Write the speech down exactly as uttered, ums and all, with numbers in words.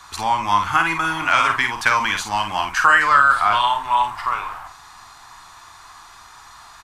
Long, long honeymoon. Other people tell me it's long, long trailer. Long, I, long trailer.